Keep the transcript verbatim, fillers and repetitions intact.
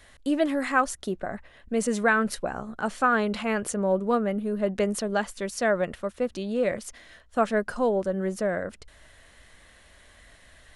Even her housekeeper, Missus Rouncewell, a fine, handsome old woman who had been Sir Leicester's servant for fifty years, thought her cold and reserved.